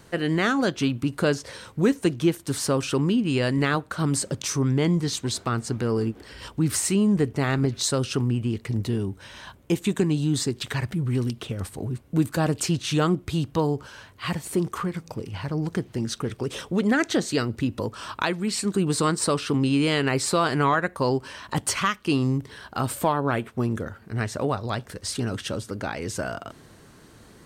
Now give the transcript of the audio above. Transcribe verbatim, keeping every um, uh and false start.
that analogy because with the gift of social media now comes a tremendous responsibility. We've seen the damage social media can do. If you're going to use it, you got to be really careful. We've, we've got to teach young people how to think critically, how to look at things critically. With not just young people. I recently was on social media and I saw an article attacking a far right winger, and I said, "Oh, I like this." You know, shows the guy is a